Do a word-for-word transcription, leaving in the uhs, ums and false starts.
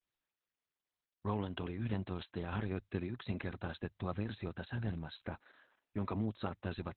Roland oli yhdentoista ja harjoitteli yksinkertaistettua versiota sävelmästä, jonka muut saattaisivat